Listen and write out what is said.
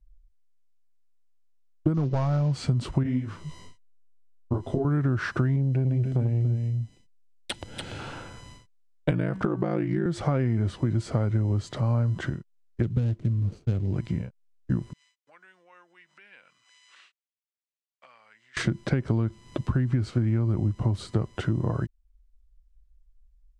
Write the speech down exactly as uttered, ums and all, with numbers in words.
Been a while since we've recorded or streamed anything. And after about a year's hiatus, we decided it was time to get back in the saddle again. You're wondering where we've been? Uh, you should take a look at the previous video that we posted up to our